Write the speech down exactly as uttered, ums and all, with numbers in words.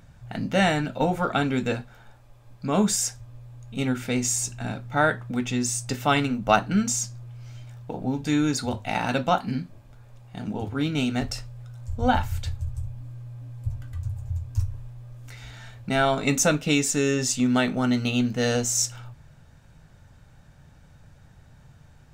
And then over under the most interface uh, part, which is defining buttons, what we'll do is we'll add a button and we'll rename it left. Now, in some cases, you might want to name this